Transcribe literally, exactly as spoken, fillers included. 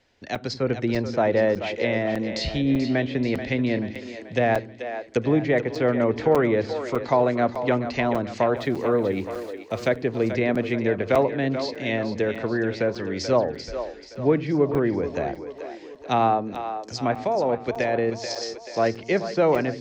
episode of The Inside Edge, and he mentioned the opinion that the Blue Jackets are notorious for calling up young talent far too early, effectively damaging their development and their careers as a result. Would you agree with that? Um, so my follow-up with that is, like, if so, and if